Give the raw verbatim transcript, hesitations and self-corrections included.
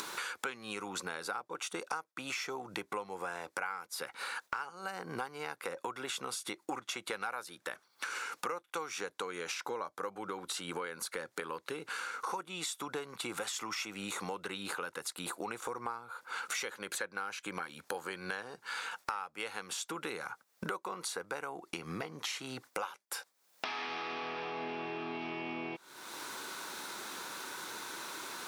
Plní různé zápočty a píšou diplomové práce, ale na nějaké odlišnosti určitě narazíte. Protože to je škola pro budoucí vojenské piloty, chodí studenti ve slušivých modrých leteckých uniformách, všechny přednášky mají povinné a během studia dokonce berou i menší plat.